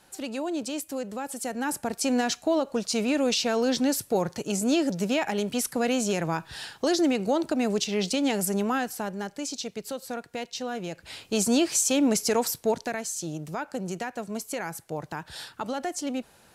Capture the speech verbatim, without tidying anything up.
В регионе действует двадцать одна спортивная школа, культивирующая лыжный спорт. Из них две олимпийского резерва. Лыжными гонками в учреждениях занимаются тысяча пятьсот сорок пять человек. Из них семь мастеров спорта России, два кандидата в мастера спорта. Обладателями